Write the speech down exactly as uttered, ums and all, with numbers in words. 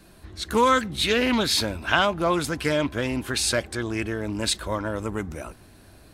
Skorg Jameson, how goes the campaign for sector leader in this corner of the rebellion?